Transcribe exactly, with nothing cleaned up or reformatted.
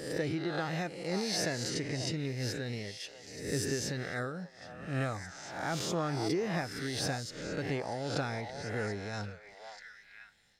that he did not have any sense to continue his lineage. Is this an error? No. Absalom did have three sons, but they all died very young.